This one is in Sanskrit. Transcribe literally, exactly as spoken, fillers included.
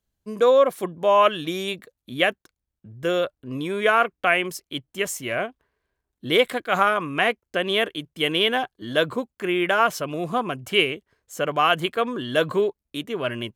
इण्डोर् फुट्बाल् लीग् यत् द न्यूयार्क् टैम्स् इत्यस्य लेखकः मैक् तनियर् इत्यनेन लघुक्रीडासमूहमध्ये सर्वाधिकं लघु इति वर्णितम्।